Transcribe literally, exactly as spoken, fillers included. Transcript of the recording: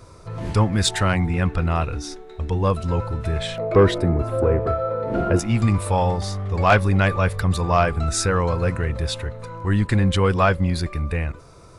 Don't miss trying the empanadas, a beloved local dish, bursting with flavor. As evening falls, the lively nightlife comes alive in the Cerro Alegre district, where you can enjoy live music and dance.